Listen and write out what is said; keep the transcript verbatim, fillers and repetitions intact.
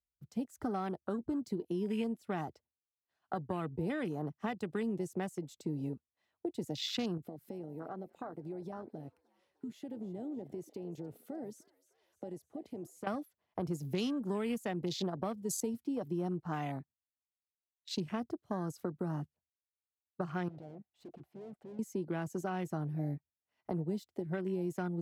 takes Kalan open to alien threat. A barbarian had to bring this message to you, which is a shameful failure on the part of your Yautlik, who should have known of this danger first, but has put himself and his vainglorious ambition above the safety of the Empire. She had to pause for breath. Behind her, she could feel three Seagrass's eyes on her, and wished that her liaison was